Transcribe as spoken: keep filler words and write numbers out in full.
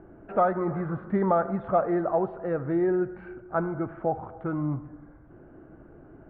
Wir steigen in dieses Thema Israel auserwählt, angefochten,